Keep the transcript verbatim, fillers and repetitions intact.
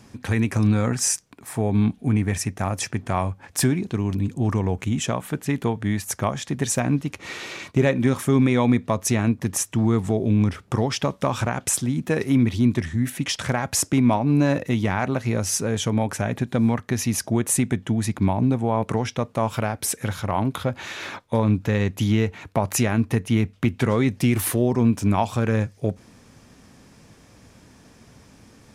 Clinical Nurse vom Universitätsspital Zürich, der Urologie, arbeitet sie hier bei uns zu Gast in der Sendung. Die hat natürlich viel mehr auch mit Patienten zu tun, die unter Prostatakrebs leiden. Immerhin der häufigste Krebs bei Männern. Jährlich, ich habe es schon mal gesagt heute Morgen, sind es gut siebentausend Männer, die an Prostatakrebs erkranken. Und äh, die Patienten, die betreuen dir vor und nach einer Operation.